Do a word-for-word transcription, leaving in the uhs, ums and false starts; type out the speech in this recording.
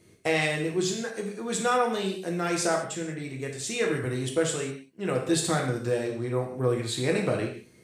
And it was it was not only a nice opportunity to get to see everybody, especially, you know, at this time of the day, we don't really get to see anybody.